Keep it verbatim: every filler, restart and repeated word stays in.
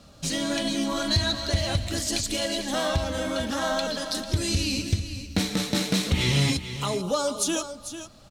Is there anyone out there? 'Cause it's getting harder and harder to breathe. I want to